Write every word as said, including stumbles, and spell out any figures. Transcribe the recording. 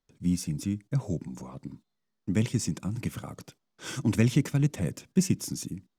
Wie sind sie erhoben worden? Welche sind angefragt? Und welche Qualität besitzen sie?